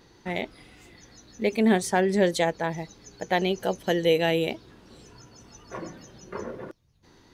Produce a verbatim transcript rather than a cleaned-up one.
है, लेकिन हर साल झड़ जाता है। पता नहीं कब फल देगा ये।